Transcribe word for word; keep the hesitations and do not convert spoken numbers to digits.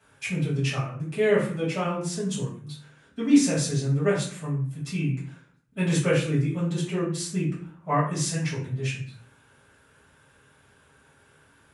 of the child, the care for the child's sense organs, the recesses and the rest from fatigue, and especially the undisturbed sleep are essential conditions.